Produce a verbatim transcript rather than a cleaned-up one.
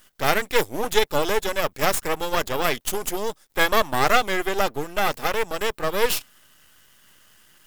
કારણ કે હું જે કોલેજ અને અભ્યાસક્રમોમાં જવા ઈચ્છું છું, તેમાં મારા મેળવેલા ગુણના આધારે મને પ્રવેશ